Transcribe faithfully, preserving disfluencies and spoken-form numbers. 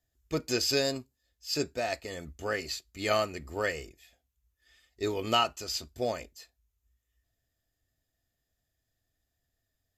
Put this in, sit back and embrace Beyond the Grave. It will not disappoint.